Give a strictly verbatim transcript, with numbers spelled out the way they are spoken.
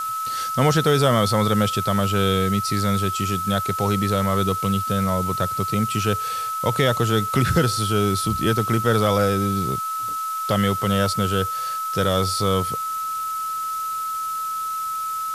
No môže to byť zaujímavé, samozrejme ešte tam má, že mid-season, že čiže nejaké pohyby zaujímavé doplniť ten, alebo takto tým, čiže OK, akože Clippers, že sú, je to Clippers, ale tam je úplne jasné, že teraz v